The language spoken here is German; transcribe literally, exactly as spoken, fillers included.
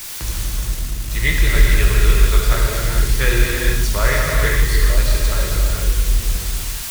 Die Winkelhalbierende unterteilt das Feld in zwei abwechslungsreiche Teile.